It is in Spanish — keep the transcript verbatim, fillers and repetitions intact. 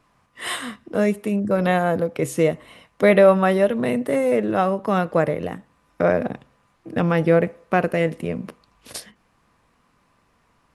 No distingo nada, lo que sea. Pero mayormente lo hago con acuarela, la verdad, la mayor parte del tiempo.